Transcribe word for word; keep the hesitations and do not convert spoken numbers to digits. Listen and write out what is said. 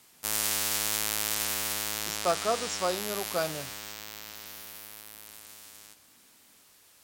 эстакада своими руками.